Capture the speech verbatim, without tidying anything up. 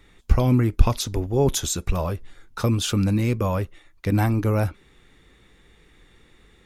Primary potable water supply comes from the nearby Ginangara.